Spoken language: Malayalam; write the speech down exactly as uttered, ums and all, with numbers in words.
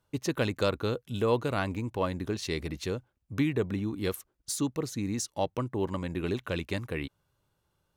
മികച്ച കളിക്കാർക്ക് ലോക റാങ്കിംഗ് പോയിന്റുകൾ ശേഖരിച്ച് B W F super series open ടൂർണമെന്റുകളിൽ കളിക്കാൻ കഴിയും.